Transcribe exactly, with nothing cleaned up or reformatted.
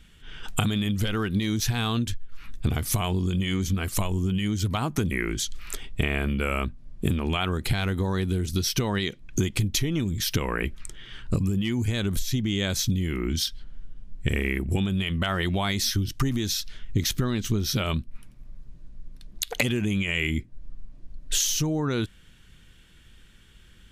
I'm an inveterate news hound, and I follow the news, and I follow the news about the news. And uh, in the latter category, there's the story, the continuing story of the new head of C B S News, a woman named Bari Weiss, whose previous experience was um, editing a sort of